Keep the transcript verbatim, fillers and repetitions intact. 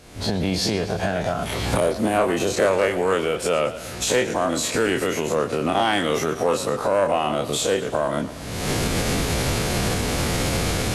in D C at the Pentagon. Uh, now we just got a late word that uh, State Department security officials are denying those reports of a car bomb at the State Department.